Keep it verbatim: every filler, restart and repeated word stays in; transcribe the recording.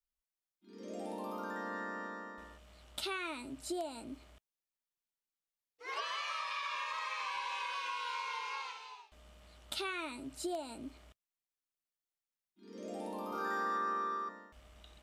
看见，看见。